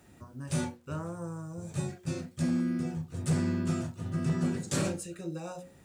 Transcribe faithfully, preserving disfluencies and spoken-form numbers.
It's gonna take a love.